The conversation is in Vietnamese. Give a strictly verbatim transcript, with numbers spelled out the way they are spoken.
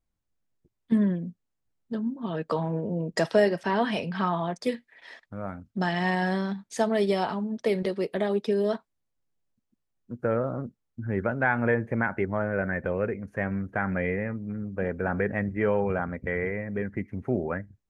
Ừm, đúng rồi, còn cà phê cà pháo hẹn hò chứ. Đúng rồi. Mà xong rồi giờ ông tìm được việc ở đâu chưa? Tớ thì vẫn đang lên trên mạng tìm thôi, lần này tớ định xem sang mấy về làm bên en gi ô, làm mấy cái bên phi chính phủ ấy.